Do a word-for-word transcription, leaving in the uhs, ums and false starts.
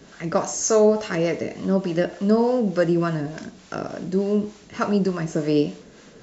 I got so tired that nobody nobody wanna uh do help me do my survey